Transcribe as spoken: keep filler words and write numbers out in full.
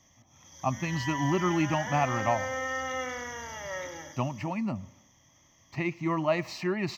on things that literally don't matter at all. Don't join them. Take your life seriously.